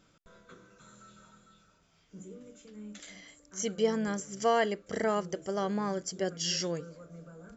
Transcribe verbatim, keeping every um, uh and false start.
тебя назвали правда поломала тебя джой